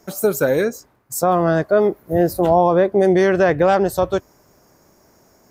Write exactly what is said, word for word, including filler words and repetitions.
Tanıştırsanız. Assalomu alaykum. Men ismim Og'abek. Men bu yerda главный sotuvchi